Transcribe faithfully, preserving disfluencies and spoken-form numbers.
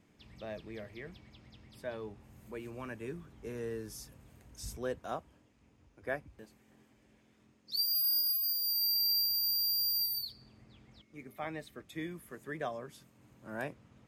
but we are here. So what you want to do is slit up, okay? You can find this for two for three dollars. All right.